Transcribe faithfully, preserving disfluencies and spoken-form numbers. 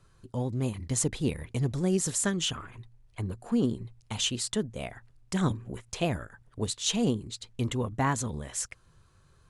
The old man disappeared in a blaze of sunshine, and the queen, as she stood there, dumb with terror, was changed into a basilisk.